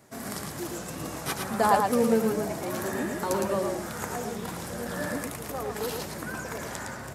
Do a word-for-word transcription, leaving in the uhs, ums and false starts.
dark room में